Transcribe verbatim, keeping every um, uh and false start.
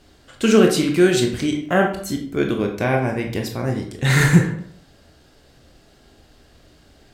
Toujours est-il que j'ai pris un petit peu de retard avec Gaspard Navic.